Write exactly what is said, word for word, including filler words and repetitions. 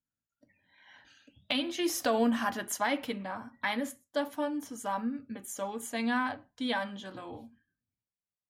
Angie Stone hatte zwei Kinder, eines davon zusammen mit Soul-Sänger D'Angelo.